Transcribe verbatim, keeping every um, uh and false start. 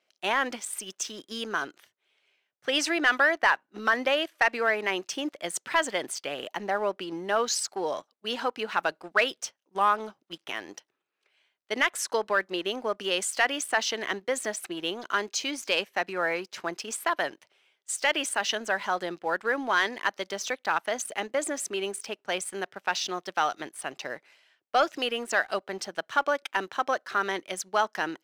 and C T E month. Please remember that Monday, February nineteenth is President's Day, and there will be no school. We hope you have a great long weekend. The next school board meeting will be a study session and business meeting on Tuesday, February twenty-seventh. Study sessions are held in Boardroom one at the district office, and business meetings take place in the Professional Development Center. Both meetings are open to the public, and public comment is welcome